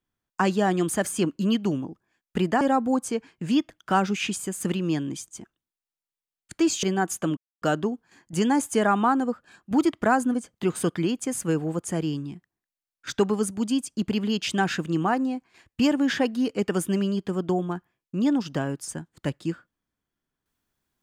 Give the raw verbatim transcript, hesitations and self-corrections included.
А я о нем совсем и не думал, придав работе вид кажущейся современности. В тысяча девятьсот тринадцатом году династия Романовых будет праздновать трехсотлетие своего воцарения. Чтобы возбудить и привлечь наше внимание, первые шаги этого знаменитого дома не нуждаются в таких